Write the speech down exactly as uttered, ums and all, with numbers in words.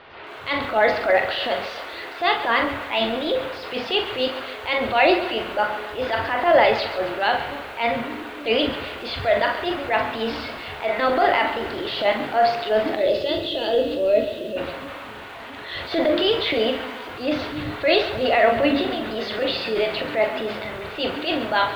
and course corrections. Second, timely, specific, and varied feedback is a catalyst for growth. And third is productive practice and novel application of skills are essential for learning. So the key traits is, first, they are opportunities for students to practice and receive feedback